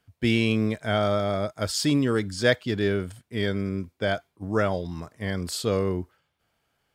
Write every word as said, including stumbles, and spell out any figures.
being uh, a senior executive in that realm. And so